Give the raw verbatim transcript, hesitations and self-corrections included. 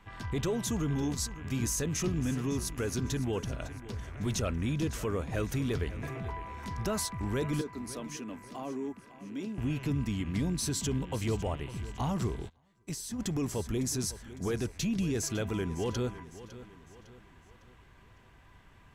It also removes the essential minerals present in water, which are needed for a healthy living. Thus, regular consumption of R O may weaken the immune system of your body. R O is suitable for places where the T D S level in water